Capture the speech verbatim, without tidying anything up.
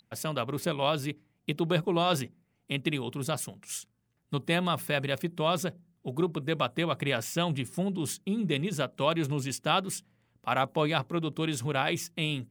ação da brucelose e tuberculose, entre outros assuntos. No tema febre aftosa, o grupo debateu a criação de fundos indenizatórios nos estados para apoiar produtores rurais em